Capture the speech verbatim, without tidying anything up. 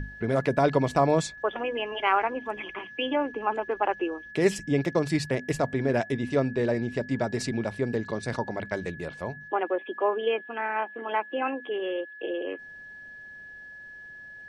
Primero, ¿qué tal? ¿Cómo estamos? Pues muy bien, mira, ahora mismo en el castillo ultimando preparativos. ¿Qué es y en qué consiste esta primera edición de la iniciativa de simulación del Consejo Comarcal del Bierzo? Bueno, pues SICOBI es una simulación que... Eh,